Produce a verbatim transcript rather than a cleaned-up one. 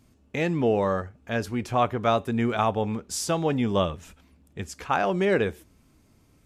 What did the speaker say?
and more as we talk about the new album, Someone You Love. It's Kyle Meredith